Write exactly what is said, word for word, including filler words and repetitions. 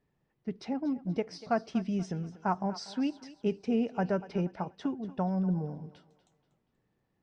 Le terme d'extractivisme a ensuite été adopté partout dans le monde.